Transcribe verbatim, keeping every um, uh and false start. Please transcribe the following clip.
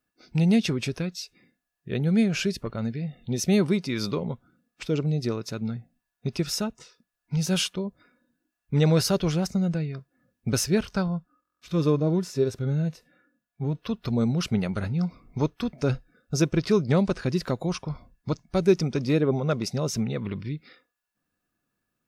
Мне нечего читать. Я не умею шить по канве, не смею выйти из дома. Что же мне делать одной? Идти в сад? Ни за что. Мне мой сад ужасно надоел. Да сверх того, что за удовольствие вспоминать. Вот тут-то мой муж меня бранил. Вот тут-то запретил днем подходить к окошку. Вот под этим-то деревом он объяснялся мне в любви.